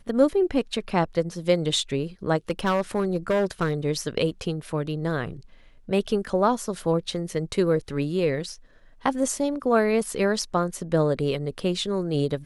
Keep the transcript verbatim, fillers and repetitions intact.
The moving picture captains of industry, like the California gold finders of eighteen forty-nine, making colossal fortunes in two or three years, have the same glorious irresponsibility and occasional need of